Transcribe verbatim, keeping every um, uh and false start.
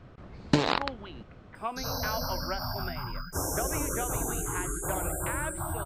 Week coming out of WrestleMania. W W E has done absolutely